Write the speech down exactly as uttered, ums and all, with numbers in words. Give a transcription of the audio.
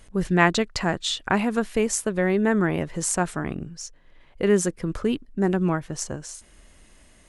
With magic touch, I have effaced the very memory of his sufferings. It is a complete metamorphosis.